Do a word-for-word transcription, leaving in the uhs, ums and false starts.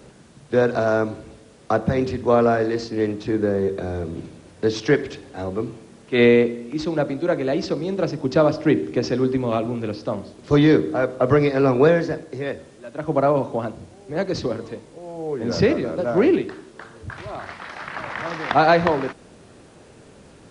that um, I painted while I listening to the um, the Stripped album. Que hizo una pintura que la hizo mientras escuchaba Stripped, que es el último álbum de los Stones. For you, I, I bring it along. Where is that? Here. La trajo para vos, Juan. Mira qué suerte. Oh, ¿En serio? No, no, no. Really? Wow. I, I hold it.